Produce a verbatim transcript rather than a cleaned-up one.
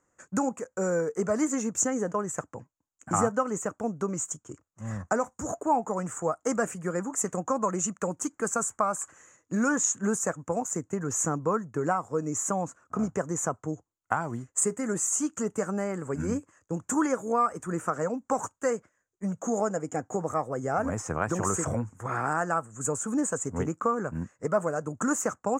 Donc, euh, eh ben, les Égyptiens, ils adorent les serpents. Ils ah. adorent les serpents domestiqués. Mmh. Alors, pourquoi, encore une fois? Eh bien, figurez-vous que c'est encore dans l'Égypte antique que ça se passe. Le, le serpent, c'était le symbole de la Renaissance, comme ah. il perdait sa peau. Ah oui. C'était le cycle éternel, vous voyez. Mmh. Donc, tous les rois et tous les pharaons portaient une couronne avec un cobra royal. Oui, c'est vrai, donc sur le front. Voilà, vous vous en souvenez, ça, c'était oui. l'école. Mmh. Et ben voilà, donc le serpent,